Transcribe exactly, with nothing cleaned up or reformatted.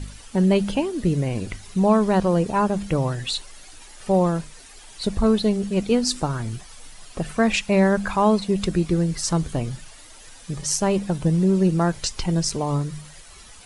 and they can be made more readily out of doors, for, supposing it is fine, the fresh air calls you to be doing something, and the sight of the newly marked tennis lawn,